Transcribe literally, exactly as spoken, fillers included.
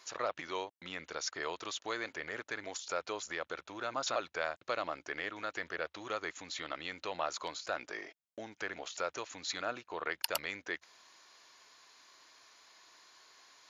rápido, mientras que otros pueden tener termostatos de apertura más alta, para mantener una temperatura de funcionamiento más constante. Un termostato funcional y correctamente